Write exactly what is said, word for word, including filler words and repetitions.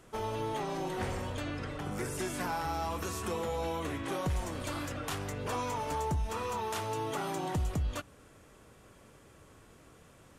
This is how the story goes. Oh.